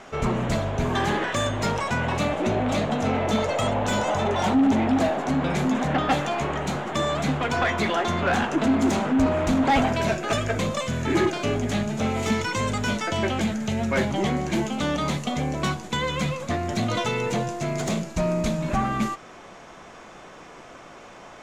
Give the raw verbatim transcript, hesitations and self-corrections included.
Looks like he likes that. Thanks. My team.